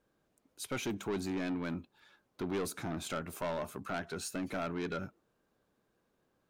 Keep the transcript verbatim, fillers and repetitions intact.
especially towards the end when the wheels kind of started to fall off of practice. Thank God we had a